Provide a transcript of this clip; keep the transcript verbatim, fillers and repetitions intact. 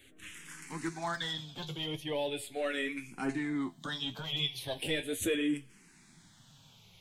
Well, good morning. Good to be with you all this morning. I do bring you greetings from Kansas City.